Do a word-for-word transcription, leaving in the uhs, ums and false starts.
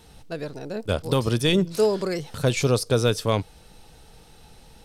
Наверное, да? Да. Вот. Добрый день. Добрый. Хочу рассказать вам